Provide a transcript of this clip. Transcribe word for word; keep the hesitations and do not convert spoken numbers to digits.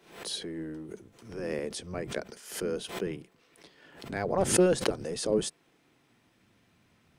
to there to make that the first beat. Now when I first done this, I was